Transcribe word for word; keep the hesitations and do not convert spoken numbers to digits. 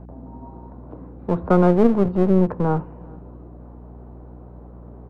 Установи будильник на